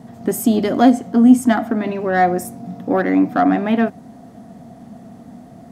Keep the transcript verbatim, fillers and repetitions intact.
the seed, at least, at least not from anywhere I was ordering from. I might have